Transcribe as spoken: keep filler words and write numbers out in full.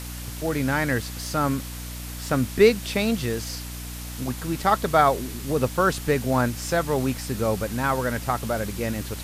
the forty-niners some some big changes. We, we talked about well, the first big one several weeks ago, but now we're going to talk about it again in totality.